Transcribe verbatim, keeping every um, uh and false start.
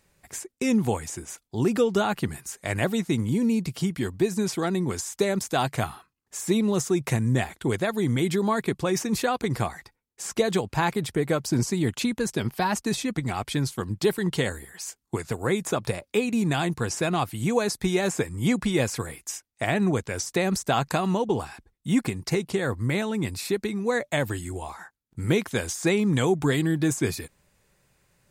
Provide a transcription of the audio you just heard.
invoices, legal documents, and everything you need to keep your business running with Stamps dot com. Seamlessly connect with every major marketplace and shopping cart. Schedule package pickups and see your cheapest and fastest shipping options from different carriers, with rates up to eighty-nine percent off U S P S and U P S rates. And with the Stamps dot com mobile app, you can take care of mailing and shipping wherever you are. Make the same no-brainer decision.